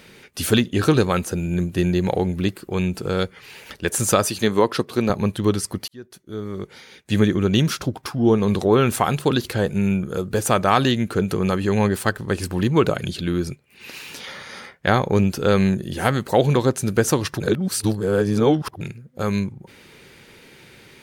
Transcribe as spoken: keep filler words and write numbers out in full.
die völlig irrelevant sind in, in dem Augenblick. Und äh, letztens saß ich in einem Workshop drin, da hat man darüber diskutiert, äh, wie man die Unternehmensstrukturen und Rollen, Verantwortlichkeiten äh, besser darlegen könnte. Und da habe ich irgendwann gefragt, welches Problem wollt ihr eigentlich lösen? Ja, und ähm, ja, wir brauchen doch jetzt eine bessere Struktur. Ähm,